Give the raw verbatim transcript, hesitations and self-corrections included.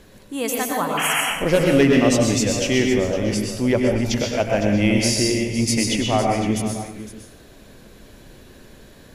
e estaduais. O projeto de lei de nossa iniciativa institui a política catarinense de incentivo à agroindústria.